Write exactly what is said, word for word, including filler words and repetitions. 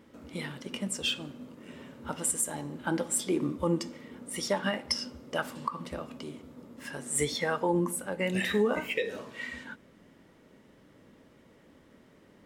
Ja, die kennst du schon. Aber es ist ein anderes Leben. Und Sicherheit, davon kommt ja auch die Versicherungsagentur. Genau.